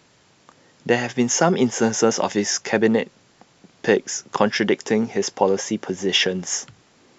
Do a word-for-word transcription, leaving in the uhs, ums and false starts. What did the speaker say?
there have been some instances of his cabinet picks contradicting his policy positions